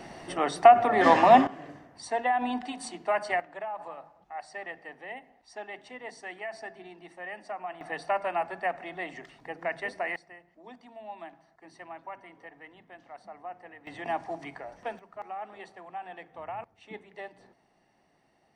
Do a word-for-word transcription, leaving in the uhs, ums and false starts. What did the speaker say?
statului român, să le amintiți situația gravă a S R T V, să le cere să iasă din indiferența manifestată în atâtea prilejuri. Cred că acesta este ultimul moment când se mai poate interveni pentru a salva televiziunea publică, pentru că la anul este un an electoral și, evident,